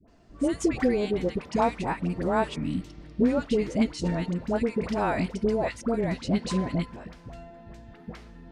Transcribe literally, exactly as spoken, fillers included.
Since we created a guitar track in GarageMe, we will choose Instrument and plug a guitar into Duet's quarter-inch instrument input.